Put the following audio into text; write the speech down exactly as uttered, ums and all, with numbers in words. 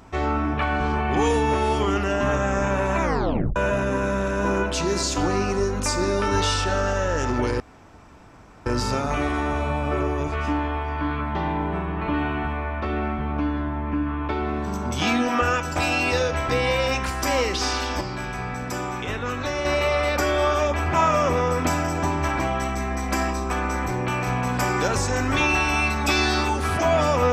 Oh, and I'm just waiting till the shine wears off. You might be a big fish in a little pond. Doesn't mean